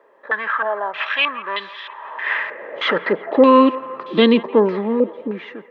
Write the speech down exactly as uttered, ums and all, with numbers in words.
אני יכולה להבחין בין שוטטות, בין התפזרות משוטטות.